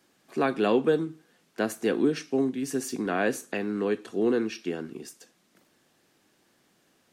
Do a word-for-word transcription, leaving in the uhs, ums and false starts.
Wissenschaftler glauben, dass der Ursprung dieses Signals ein Neutronenstern ist.